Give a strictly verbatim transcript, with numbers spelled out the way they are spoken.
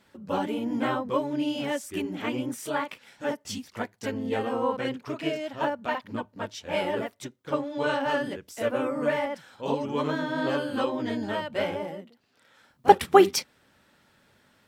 Body now bony, her skin hanging slack, her teeth cracked and yellow, bent crooked, her back not much hair left to comb, were her lips ever red, old woman alone in her bed. But wait!